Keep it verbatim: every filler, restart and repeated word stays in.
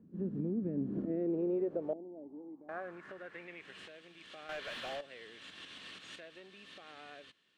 Just moving, and he needed the money like really bad, and he sold that thing to me for seventy-five at Doll Hairs. seventy-five